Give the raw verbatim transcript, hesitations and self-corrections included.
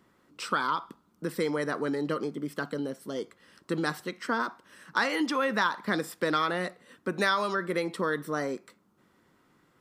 trap the same way that women don't need to be stuck in this, like, domestic trap. I enjoy that kind of spin on it. But now when we're getting towards, like,